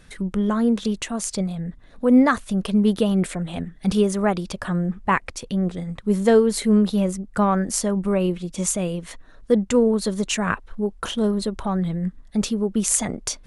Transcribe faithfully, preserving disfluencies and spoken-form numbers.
who blindly trust in him, when nothing can be gained from him, and he is ready to come back to England with those whom he has gone so bravely to save. The doors of the trap will close upon him, and he will be sent